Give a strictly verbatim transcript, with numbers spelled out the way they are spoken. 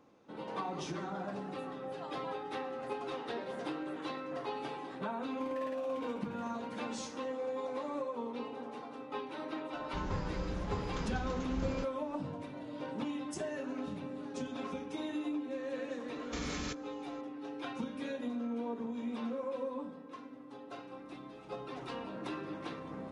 I'll try. I know about the storm. Down below, we tend to the forgetting, yeah, forgetting what we know.